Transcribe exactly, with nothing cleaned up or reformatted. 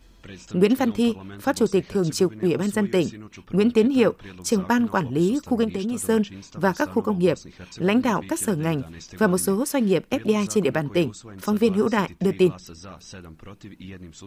Nguyễn Văn Thi, Phó Chủ tịch Thường trực Ủy ban nhân dân tỉnh, Nguyễn Tiến Hiệu, Trưởng ban Quản lý Khu Kinh tế Nghi Sơn và các khu công nghiệp, lãnh đạo các sở ngành và một số doanh nghiệp ép đê i trên địa bàn tỉnh. Phóng viên Hữu Đại đưa tin.